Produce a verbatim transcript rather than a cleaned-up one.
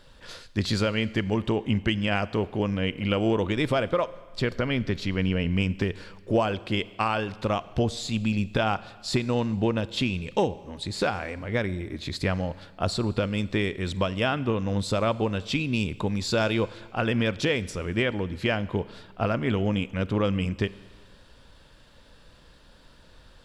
decisamente molto impegnato con il lavoro che devi fare, però certamente ci veniva in mente qualche altra possibilità se non Bonaccini. Oh, non si sa, e eh, magari ci stiamo assolutamente sbagliando, non sarà Bonaccini commissario all'emergenza, vederlo di fianco alla Meloni naturalmente